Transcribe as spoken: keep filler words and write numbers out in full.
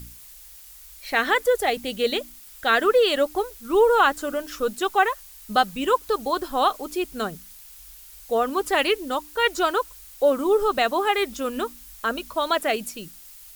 সাহায্য চাইতে গেলে কারুরই এরকম রূঢ় আচরণ সহ্য করা বা বিরক্ত বোধ হওয়া উচিত নয়। কর্মচারীর ন্যক্কারজনক ও রূঢ় ব্যবহারের জন্য আমি ক্ষমা চাইছি।